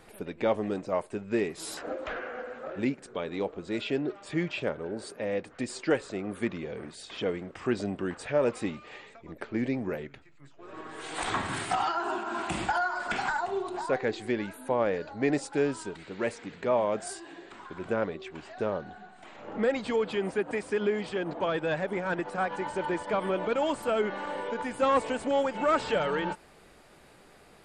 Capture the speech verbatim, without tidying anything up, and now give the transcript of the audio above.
for the government after this. Leaked by the opposition, two channels aired distressing videos showing prison brutality, including rape. Saakashvili fired ministers and arrested guards, but the damage was done. Many Georgians are disillusioned by the heavy-handed tactics of this government, but also the disastrous war with Russia in